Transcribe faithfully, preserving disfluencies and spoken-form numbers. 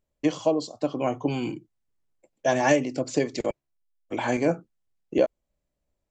ايه خالص اعتقد انه هيكون يعني عالي توب ثلاثين ولا حاجه.